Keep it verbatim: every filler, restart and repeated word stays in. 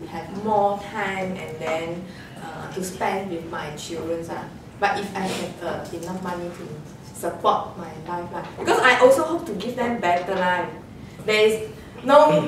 have more time and then uh, to spend with my children. Uh. But if I have uh, enough money to support my life, uh, because I also hope to give them better life. There is no